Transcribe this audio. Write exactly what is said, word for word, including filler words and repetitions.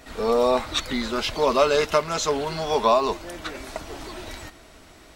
Uh, pizda škoda, lej, tam ne so vunmu vogalu.